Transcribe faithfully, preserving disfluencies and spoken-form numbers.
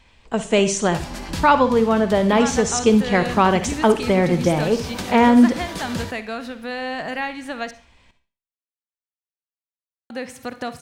A facelift, probably one of the nicest skincare products out there today. And zachęcam do tego, żeby realizować sportowców.